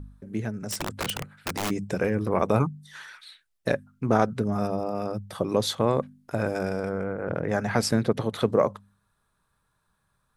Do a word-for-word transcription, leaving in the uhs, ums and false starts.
بيها الناس اللي بتشرب. فدي الترقية اللي بعدها. آه، بعد ما تخلصها، آه، يعني حاسس ان انت تاخد خبرة